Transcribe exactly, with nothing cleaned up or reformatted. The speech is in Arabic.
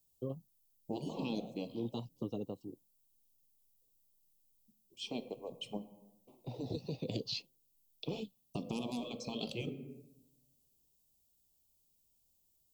أيوة. والله عارف يعني مين تحت وثلاثة فوق. مش فاكر بقى، مش مهم. ماشي. طب تعالى بقى اقول لك سؤال اخير.